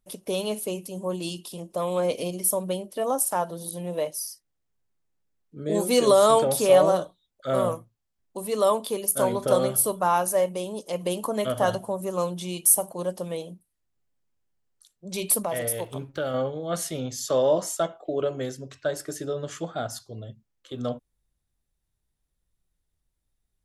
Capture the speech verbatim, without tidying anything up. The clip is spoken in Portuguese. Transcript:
que tem efeito em Rolik, então é- eles são bem entrelaçados os universos. O Meu Deus, vilão então que ela. só. Ah, Ah, o vilão que eles estão ah, lutando em então. Tsubasa é bem, é bem conectado Aham. com o vilão de, de Sakura também. De Tsubasa, É, desculpa. então, assim, só Sakura mesmo que tá esquecida no churrasco, né? Que não